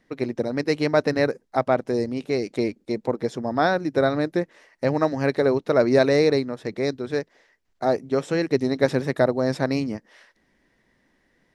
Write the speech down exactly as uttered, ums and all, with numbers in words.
porque literalmente quién va a tener aparte de mí que, que, que porque su mamá literalmente es una mujer que le gusta la vida alegre y no sé qué, entonces ah, yo soy el que tiene que hacerse cargo de esa niña.